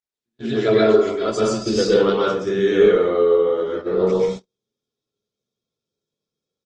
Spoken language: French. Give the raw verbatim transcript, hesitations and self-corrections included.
Je regarde, je regarde pas spécialement la télé, euh, non, non.